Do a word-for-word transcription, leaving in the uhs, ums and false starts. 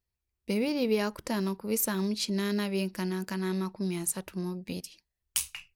bibiri byakutaano ku bisaamu kinaana byenkanankana amakumi asatu mu bbiri.